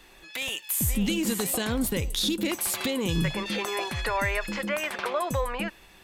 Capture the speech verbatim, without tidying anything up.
Beats. These are the sounds that keep it spinning. The continuing story of today's global music.